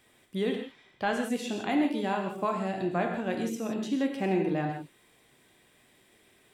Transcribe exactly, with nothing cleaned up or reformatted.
spielt, da sie sich schon einige Jahre vorher in Valparaíso in Chile kennengelernt